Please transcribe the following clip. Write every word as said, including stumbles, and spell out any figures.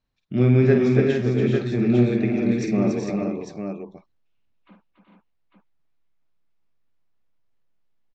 Muy, muy satisfecho, muy, muy satisfecho, muy, muy feliz con la ropa, con la ropa.